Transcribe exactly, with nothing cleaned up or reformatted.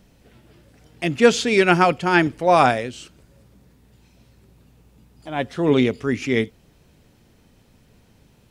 And just so you know how time flies, and I truly appreciate